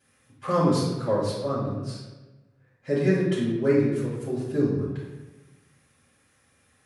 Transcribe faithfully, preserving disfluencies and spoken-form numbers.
promise of correspondence had hitherto waited for fulfillment.